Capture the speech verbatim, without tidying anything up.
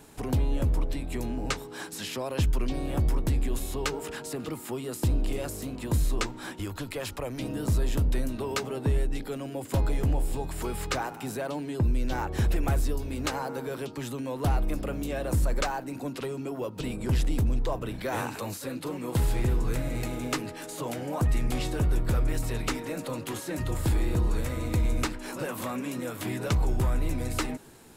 Por mim é por ti que eu morro. Se choras por mim é por ti que eu sofro. Sempre foi assim que é assim que eu sou. E o que queres para mim desejo-te em dobro. Dei a dica no meu foco e o meu fogo foi focado. Quiseram me eliminar, vem mais eliminado. Agarrei pois do meu lado quem para mim era sagrado. Encontrei o meu abrigo e hoje digo muito obrigado. Então sente o meu feeling. Sou um otimista de cabeça erguida. Então tu sente o feeling. Leva a minha vida com o ânimo em cima.